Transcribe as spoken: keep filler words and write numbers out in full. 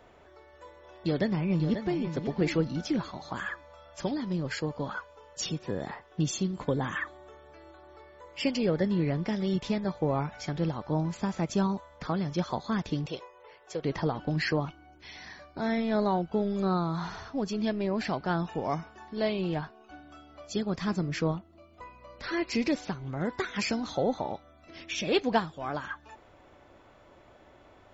有的男人一辈子不会说一句好话，从来没有说过妻子你辛苦啦。甚至有的女人干了一天的活，想对老公撒撒娇，讨两句好话听听，就对她老公说，哎呀老公啊，我今天没有少干活，累呀。结果他怎么说？他直着嗓门大声吼吼，谁不干活了？